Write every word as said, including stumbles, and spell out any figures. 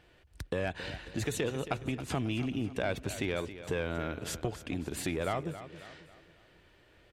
Eh, det ska sägas att min familj inte är speciellt eh, sportintresserad.